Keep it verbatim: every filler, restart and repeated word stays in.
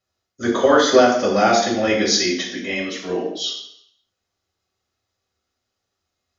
The course left a lasting legacy to the game's rules.